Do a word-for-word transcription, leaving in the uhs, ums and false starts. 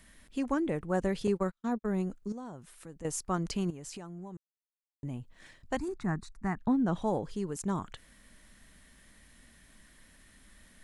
He wondered whether he were harboring love for this spontaneous young woman, but he judged that on the whole he was not.